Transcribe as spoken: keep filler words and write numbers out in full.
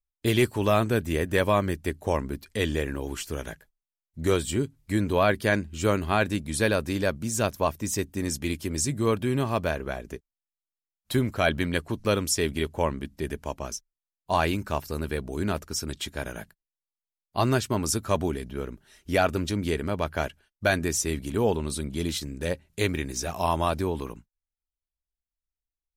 Eli kulağında diye devam etti Cornbutt ellerini ovuşturarak. Gözcü, gün doğarken John Hardy güzel adıyla bizzat vaftiz ettiğiniz birikimizi gördüğünü haber verdi. Tüm kalbimle kutlarım sevgili Cornbutt dedi papaz, ayin kaftanı ve boyun atkısını çıkararak. Anlaşmamızı kabul ediyorum. Yardımcım yerime bakar. Ben de sevgili oğlunuzun gelişinde emrinize amade olurum.